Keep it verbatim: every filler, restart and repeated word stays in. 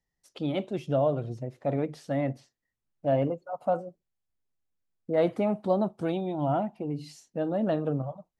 quinhentos dólares, aí ficaria oitocentos. E aí eles vão fazer. E aí tem um plano premium lá, que eles, eu nem lembro o nome.